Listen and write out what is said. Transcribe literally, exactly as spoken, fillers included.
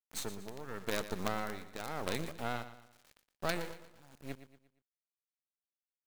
some more about the Marie Darling. Uh, right, you